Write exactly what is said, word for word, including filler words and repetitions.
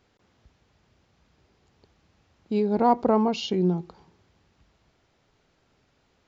игра про машинок